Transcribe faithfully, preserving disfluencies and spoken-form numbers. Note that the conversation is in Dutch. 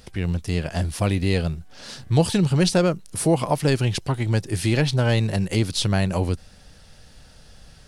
experimenteren en valideren. Mocht je hem gemist hebben, vorige aflevering sprak ik met Viresh Narain en Evert Semijn over